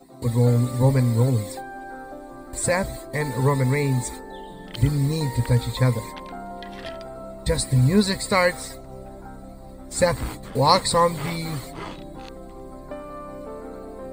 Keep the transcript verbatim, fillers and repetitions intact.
with Roman Reigns. Seth and Roman Reigns didn't need to touch each other. Just the music starts. Seth walks on the